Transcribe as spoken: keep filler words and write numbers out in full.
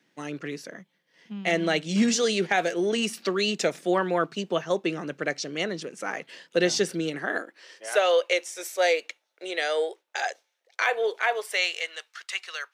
line producer. Mm. And like usually you have at least three to four more people helping on the production management side, but yeah. it's just me and her. Yeah. So it's just like, you know, uh, I will I will say in the particular